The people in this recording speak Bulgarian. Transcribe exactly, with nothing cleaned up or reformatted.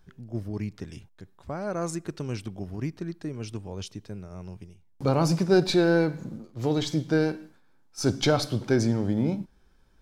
говорители. Каква е разликата между говорителите и между водещите на новини? Разликата е, че водещите са част от тези новини,